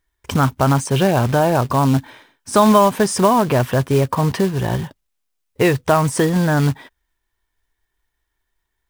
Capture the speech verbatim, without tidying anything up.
knapparnas röda ögon som var för svaga för att ge konturer. Utan synen